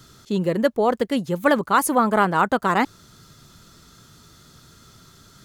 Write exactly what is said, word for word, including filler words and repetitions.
இங்க இருந்து போறதுக்கு எவ்வளவு காசு வாங்குறான் அந்த ஆட்டோக்காரன்?